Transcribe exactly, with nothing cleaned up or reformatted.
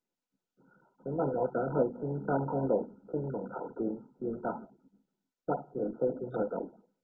請問我想去青山公路青龍頭段轉搭乜嘢車先去到